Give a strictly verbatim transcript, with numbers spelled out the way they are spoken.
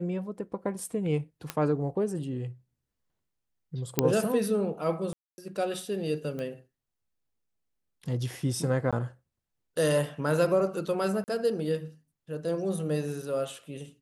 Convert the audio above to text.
academia, eu vou ter pra calistenia. Tu faz alguma coisa de, de Eu já musculação? fiz um, alguns de calistenia também. É difícil, né, cara? É, mas agora eu tô mais na academia. Já tem alguns meses, eu acho que